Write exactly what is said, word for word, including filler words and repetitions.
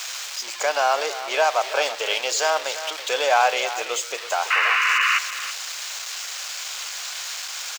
Il canale mirava a prendere in esame tutte le aree dello spettacolo.